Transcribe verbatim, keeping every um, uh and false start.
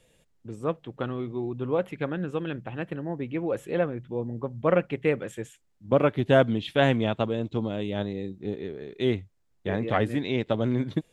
بالظبط. وكانوا يجوا- ودلوقتي كمان نظام الامتحانات ان هم بيجيبوا اسئله من بتبقى من جوه- بره الكتاب اساسا. بره كتاب، مش فاهم يعني. طب انتوا ما- يعني ايه؟ يعني انتوا يعني عايزين ايه طب؟